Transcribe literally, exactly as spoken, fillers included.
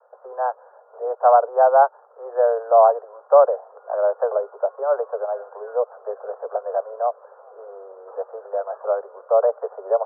de esta barriada y de los agricultores. Agradecer a la Diputación el hecho de que me haya incluido dentro de este plan de camino y decirle a nuestros agricultores que seguiremos